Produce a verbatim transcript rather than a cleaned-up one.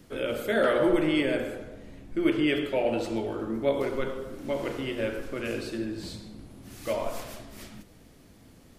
Uh, Pharaoh, who would he have? Who would he have called as Lord? What would what what would he have put as his God?